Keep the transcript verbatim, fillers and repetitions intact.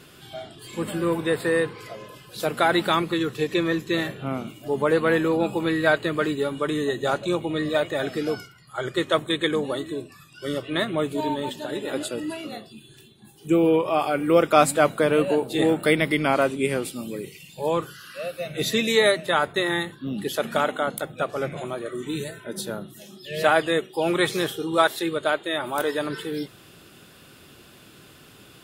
कुछ लोग जैसे सरकारी काम के जो ठेके मिलते हैं हाँ। वो बड़े बड़े लोगों को मिल जाते हैं, बड़ी बड़ी जातियों को मिल जाते हैं, हल्के लोग हल्के तबके के लोग वहीं तो वहीं अपने मजदूरी में स्थायी। अच्छा, जो लोअर कास्ट आप कह रहे हो वो कहीं ना कहीं नाराजगी है उसमें बड़ी, और इसीलिए चाहते हैं कि सरकार का तख्ता पलट होना जरूरी है। अच्छा, शायद कांग्रेस ने शुरुआत से ही बताते हैं हमारे जन्म से भी